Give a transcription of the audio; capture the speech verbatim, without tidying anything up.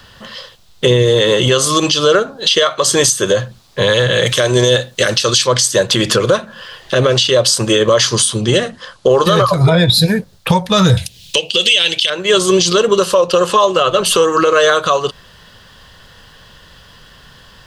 e, yazılımcıların şey yapmasını istedi. E, kendine yani çalışmak isteyen Twitter'da hemen şey yapsın diye, başvursun diye. Oradan evet, hepsini topladı. Topladı yani kendi yazılımcıları bu defa o tarafa aldı adam. Serverları ayağa kaldırdı.